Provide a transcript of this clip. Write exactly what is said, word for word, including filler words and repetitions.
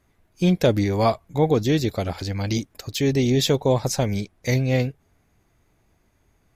インタビューは午後じゅうじから始まり、途中で夕食を挟み、延々